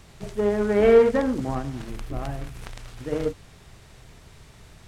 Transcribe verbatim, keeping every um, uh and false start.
There isn't one reply. They